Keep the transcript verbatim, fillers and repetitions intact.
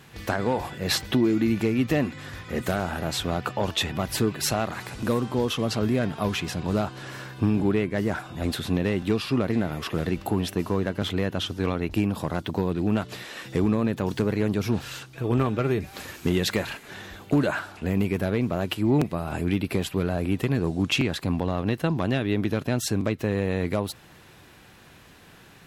Tago, ez du euririk egiten, eta arazoak hortxe batzuk zaharrak. Gaurko solasaldian hausi izango da gure gaia, hain zuzen ere Josu Larrinaga, Euskal Herriko Kunsteko irakaslea eta soziologarekin jorratuko duguna. Egunon eta urte berrion, Josu. Egunon, berdin. Mila esker. Ura, lehenik eta behin badakigu, ba, euririk ez duela egiten edo gutxi azken bola honetan, baina bien bitartean zenbait gauz